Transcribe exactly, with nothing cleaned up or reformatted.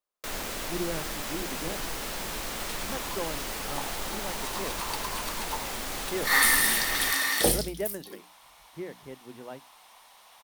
What do you have to do to get it? Let's go and uh, be like a kid. Here, let me demonstrate. Here, kid, would you like